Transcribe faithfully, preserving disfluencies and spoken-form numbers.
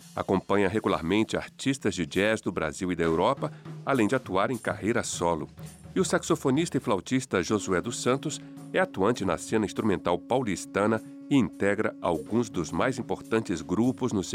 Acompanha regularmente artistas de jazz do Brasil e da Europa, além de atuar em carreira solo. E o saxofonista e flautista Josué dos Santos é atuante na cena instrumental paulistana e integra alguns dos mais importantes grupos no